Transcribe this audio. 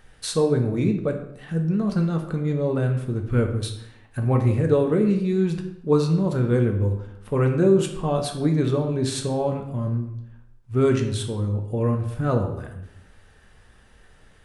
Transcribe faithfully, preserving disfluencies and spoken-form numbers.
sowing wheat, but had not enough communal land for the purpose, and what he had already used was not available, for in those parts wheat is only sown on virgin soil or on fallow land.